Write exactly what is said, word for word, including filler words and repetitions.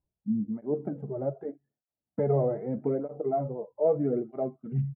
Me gusta el chocolate, pero eh, por el otro lado, odio el brócoli.